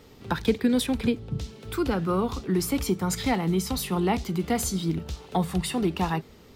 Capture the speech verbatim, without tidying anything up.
par quelques notions clés. Tout d'abord, le sexe est inscrit à la naissance sur l'acte d'état civil, en fonction des caractères.